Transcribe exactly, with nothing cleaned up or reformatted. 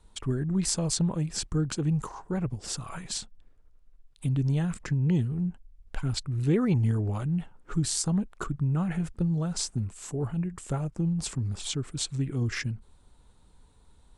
Westward, we saw some icebergs of incredible size, and in the afternoon passed very near one whose summit could not have been less than four hundred fathoms from the surface of the ocean.